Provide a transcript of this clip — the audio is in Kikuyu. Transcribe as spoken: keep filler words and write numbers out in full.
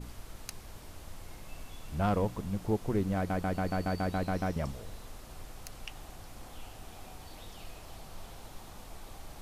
Narok nikuo kũrĩ nyamũ.